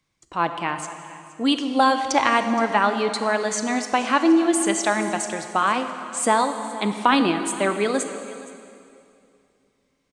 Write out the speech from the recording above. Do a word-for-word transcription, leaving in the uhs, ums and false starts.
podcast. We'd love to add more value to our listeners by having you assist our investors buy, sell, and finance their real estate.